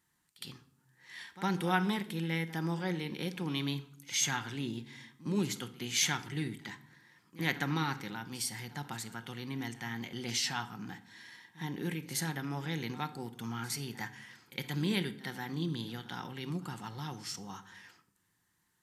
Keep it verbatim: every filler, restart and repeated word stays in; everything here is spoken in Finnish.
Pantuaan merkille, että Morellin etunimi Charlie muistutti Charlytä ja että maatila, missä he tapasivat, oli nimeltään Le Charme. Hän yritti saada Morellin vakuuttumaan siitä, että miellyttävä nimi, jota oli mukava lausua,